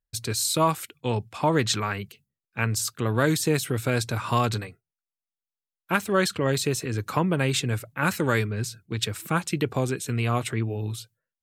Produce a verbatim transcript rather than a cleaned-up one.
to soft or porridge-like, and sclerosis refers to hardening. Atherosclerosis is a combination of atheromas, which are fatty deposits in the artery walls,